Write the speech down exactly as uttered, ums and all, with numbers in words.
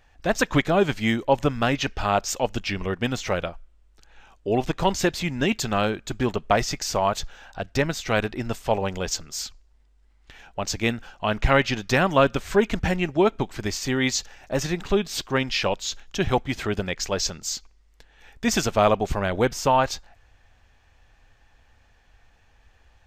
That's a quick overview of the major parts of the Joomla Administrator. All of the concepts you need to know to build a basic site are demonstrated in the following lessons. Once again, I encourage you to download the free companion workbook for this series, as it includes screenshots to help you through the next lessons. This is available from our website